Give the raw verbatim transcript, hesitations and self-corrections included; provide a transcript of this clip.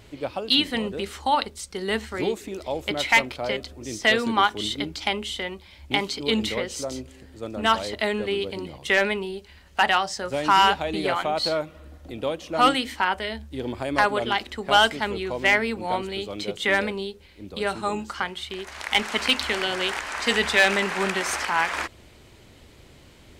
even before its delivery, attracted so much attention and interest, not only in Germany, but also far beyond. Holy Father, I would like to welcome you very warmly to Germany, your home country, and particularly to the German Bundestag.